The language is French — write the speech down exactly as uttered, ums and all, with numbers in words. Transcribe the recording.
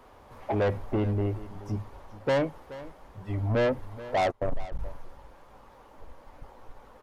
Les bénédictins du mont Kazan.